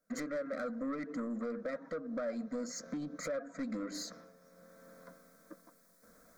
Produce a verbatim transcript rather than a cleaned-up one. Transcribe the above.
Engine and Alboreto were backed up by the Speed Trap figures.